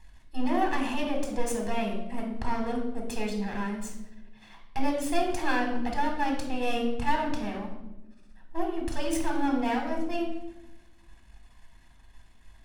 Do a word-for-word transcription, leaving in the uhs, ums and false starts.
You know, I hated to disobey, said Paula with tears in her eyes. And at the same time, I don't like to be a tattletale. Won't you please come home now with me?